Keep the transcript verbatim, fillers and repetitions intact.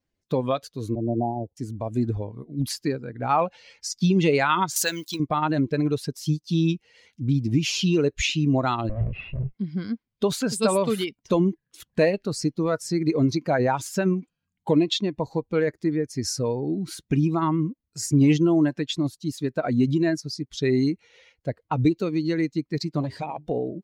to znamená si zbavit ho úcty a tak dál, s tím, že já jsem tím pádem ten, kdo se cítí být vyšší, lepší, morálnější. Mm-hmm. To se stalo v, tom, v této situaci, kdy on říká, já jsem konečně pochopil, jak ty věci jsou, splývám s něžnou netečností světa a jediné, co si přeji, tak aby to viděli ti, kteří to nechápou,